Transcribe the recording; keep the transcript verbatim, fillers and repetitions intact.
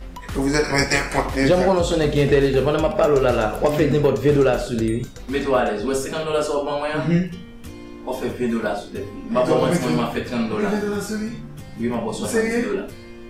Vous êtes maintenant. J'aime qu'on sonne qui est intelligent. Pendant ma parole là là, on fait n'importe vingt dollars sur lui. Mets-toi à l'aise. Ouais, cinquante dollars sur le bon moyen. On fait vingt dollars sur lui. Ma bonne moi m'a fait trente dollars. Oui, ma bonne soixante dollars.